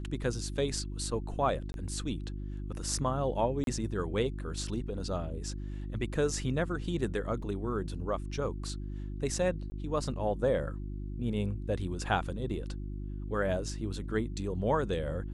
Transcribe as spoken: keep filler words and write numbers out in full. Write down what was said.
because his face was so quiet and sweet, with a smile always either awake or asleep in his eyes, and because he never heeded their ugly words and rough jokes, they said he wasn't all there, meaning that he was half an idiot, whereas he was a great deal more there